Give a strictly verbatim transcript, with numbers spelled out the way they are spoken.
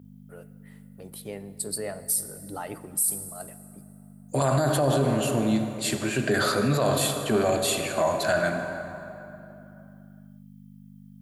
人，每天就这样子来回新马两地。哇，那照这么说，你岂不是得很早起就要起床才能